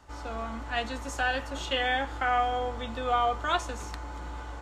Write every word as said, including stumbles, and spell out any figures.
So um, I just decided to share how we do our process.